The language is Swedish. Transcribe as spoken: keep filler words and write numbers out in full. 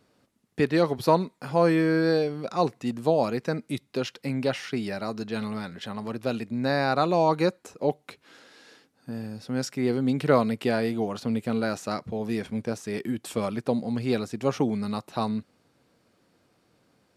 Peter Jakobsson har ju alltid varit en ytterst engagerad general manager. Han har varit väldigt nära laget och eh, som jag skrev i min krönika igår, som ni kan läsa på v f punkt se utförligt om, om hela situationen, att han